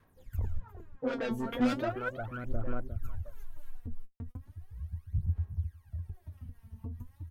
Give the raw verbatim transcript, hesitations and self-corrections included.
What does it matter? Matter, matter, matter.